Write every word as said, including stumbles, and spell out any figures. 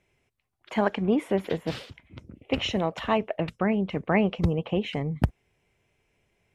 Telekinesis is a fictional type of brain-to-brain communication.